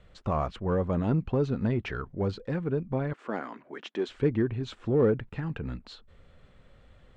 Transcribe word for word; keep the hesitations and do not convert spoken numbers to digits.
thoughts were of an unpleasant nature was evident by a frown which disfigured his florid countenance.